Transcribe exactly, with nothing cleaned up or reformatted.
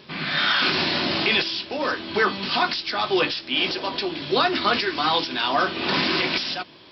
In a sport where pucks travel at speeds of up to one hundred miles an hour, except